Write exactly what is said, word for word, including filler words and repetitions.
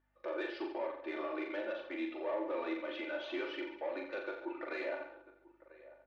Per bé suporti l'aliment espiritual de la imaginació simbòlica que conrea.